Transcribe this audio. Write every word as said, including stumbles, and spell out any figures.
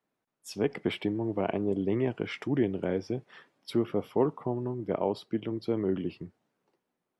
Zweckbestimmung war eine längere Studienreise zur Vervollkommnung der Ausbildung zu ermöglichen.